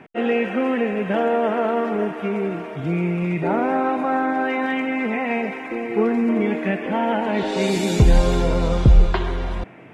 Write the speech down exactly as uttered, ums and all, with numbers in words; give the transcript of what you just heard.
गुण धाम की ये रामायण है, पुण्य कथा श्री राम।